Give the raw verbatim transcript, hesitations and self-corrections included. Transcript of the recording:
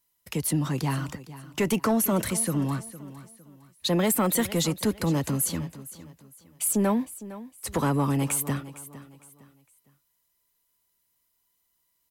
que tu me regardes, que tu es concentré sur moi. J'aimerais sentir que j'ai toute ton attention. Sinon, tu pourrais avoir un accident.